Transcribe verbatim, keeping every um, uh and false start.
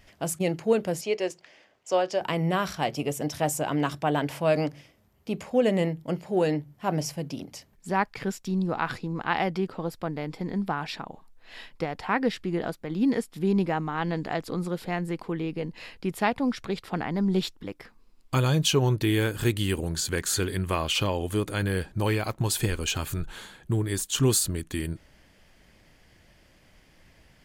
Was hier in Polen passiert ist, sollte ein nachhaltiges Interesse am Nachbarland folgen. Die Polinnen und Polen haben es verdient, sagt Christine Joachim, A R D-Korrespondentin in Warschau. Der Tagesspiegel aus Berlin ist weniger mahnend als unsere Fernsehkollegin. Die Zeitung spricht von einem Lichtblick. Allein schon der Regierungswechsel in Warschau wird eine neue Atmosphäre schaffen. Nun ist Schluss mit den